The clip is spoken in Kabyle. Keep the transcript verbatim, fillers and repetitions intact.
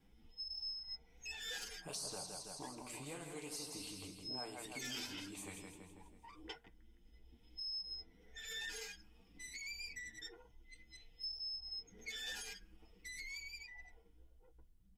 Ass-a, ur nekfi ara abrid s tikli, neɣ yefka yid-i yifren.